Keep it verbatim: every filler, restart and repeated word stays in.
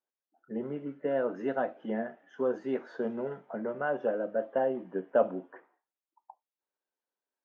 Les militaires irakiens choisirent ce nom en hommage à la bataille de Tabouk.